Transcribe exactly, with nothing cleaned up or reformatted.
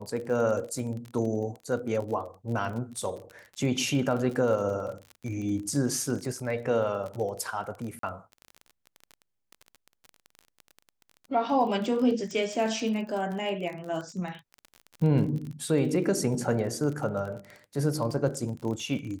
这个京都这边往南走，就会去到这个宇治市，就是那个抹茶的地方。然后我们就会直接下去那个奈良了，是吗？嗯，所以这个行程也是可能就是从这个京都去宇